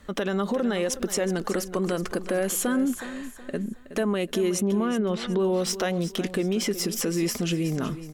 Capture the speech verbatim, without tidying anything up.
Наталя Нагорна, я спеціальна кореспондентка Т С Н. Теми, які я знімаю, ну, особливо останні кілька місяців, це, звісно ж, війна.